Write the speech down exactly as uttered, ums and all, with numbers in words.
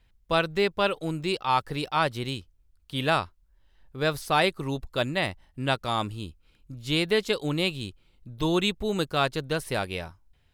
परदे पर उं'दी आखरी हाजरी, किला, व्यावसायिक रूप कन्नै नकाम ही, जेह्‌दे च उ'नें गी दोह्‌री भूमिका च दस्सेआ गेआ।